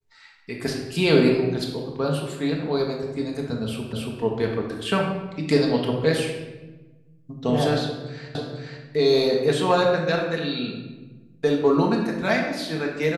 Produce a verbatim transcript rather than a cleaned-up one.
eh, que se quiebren o que, o que puedan sufrir, obviamente tienen que tener su, su propia protección y tienen otro peso. Entonces, claro. eh, eso va a depender del, del volumen que traigas, si requiere